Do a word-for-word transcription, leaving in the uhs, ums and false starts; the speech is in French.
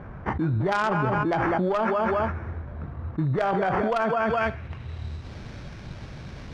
Il garde la foi. Il garde la foi.